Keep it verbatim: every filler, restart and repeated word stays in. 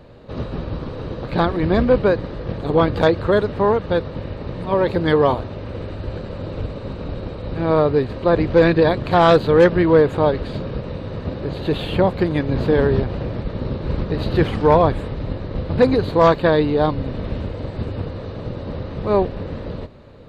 I can't remember, but I won't take credit for it, but I reckon they're right. Oh, these bloody burnt out cars are everywhere, folks. It's just shocking in this area. It's just rife. I think it's like a, um, well,